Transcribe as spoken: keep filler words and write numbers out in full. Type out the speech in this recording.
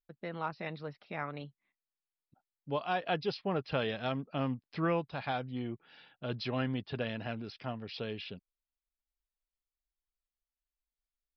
within Los Angeles County. Well, I, I just want to tell you, I'm I'm thrilled to have you uh, join me today and have this conversation.